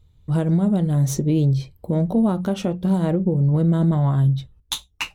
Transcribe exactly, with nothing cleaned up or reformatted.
harimu abanansi baingi kwonka ow'akashatu aharibo niwe maama wangye.